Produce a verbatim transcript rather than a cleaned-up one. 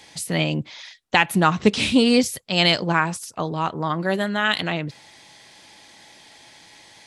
saying that's not the case. And it lasts a lot longer than that. And I am